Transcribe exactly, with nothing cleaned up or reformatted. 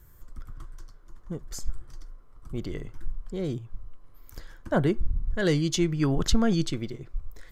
Oops. Video. Yay. That'll do. Hello YouTube, you're watching my YouTube video.